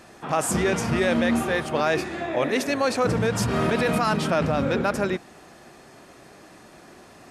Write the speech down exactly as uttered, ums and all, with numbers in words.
passiert hier im Backstage-Bereich. Und ich nehme euch heute mit, mit den Veranstaltern, mit Nathalie